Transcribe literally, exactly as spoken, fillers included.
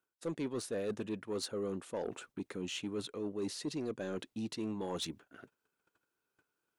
Some people said that it was her own fault because she was always sitting about eating marzipan.